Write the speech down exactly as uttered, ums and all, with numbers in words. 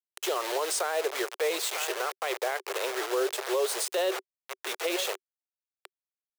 on one side of your face. You should not fight back with angry words or blows. Instead, be patient.